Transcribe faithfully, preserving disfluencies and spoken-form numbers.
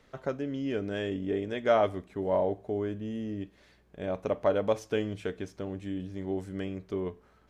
academia, né? E é inegável que o álcool ele é, atrapalha bastante a questão de desenvolvimento